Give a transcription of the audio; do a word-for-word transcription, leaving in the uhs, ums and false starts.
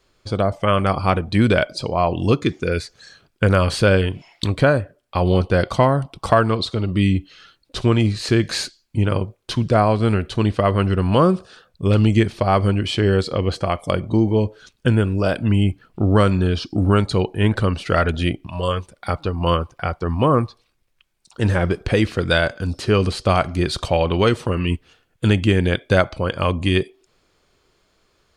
that I found out how to do that. So I'll look at this and I'll say, okay, I want that car. The car note's going to be twenty-six, you know, two thousand or twenty-five hundred a month. Let me get five hundred shares of a stock like Google, and then let me run this rental income strategy month after month after month and have it pay for that until the stock gets called away from me. And again, at that point, I'll get